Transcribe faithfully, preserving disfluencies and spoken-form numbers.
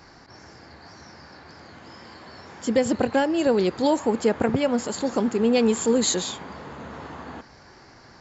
Тебя запрограммировали плохо, у тебя проблемы со слухом, ты меня не слышишь.